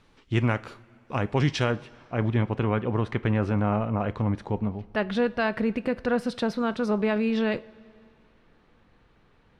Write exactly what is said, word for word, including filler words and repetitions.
jednak aj požičať, aj budeme potrebovať obrovské peniaze na, na ekonomickú obnovu. Takže tá kritika, ktorá sa z času na čas objaví, že